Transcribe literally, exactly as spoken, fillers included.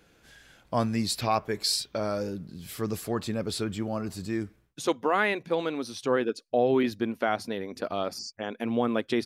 on these topics uh, for the fourteen episodes you wanted to do? So Brian Pillman was a story that's always been fascinating to us, and and one, like Jason